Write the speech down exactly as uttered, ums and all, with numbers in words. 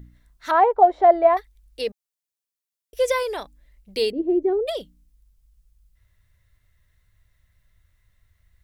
ହାଏ କୌଶଲ୍ୟା, ଏବେ ଯାଇନ? ଡେରି ହେଇଯାଉନି?